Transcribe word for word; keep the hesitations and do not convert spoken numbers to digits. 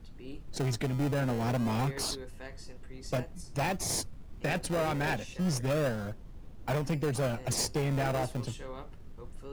to be. So he's going to be there in a lot of mocks. Effects and presets. But that's that's where I'm at. If he's there, I don't think there's a, a standout offensive. Show up, hopefully.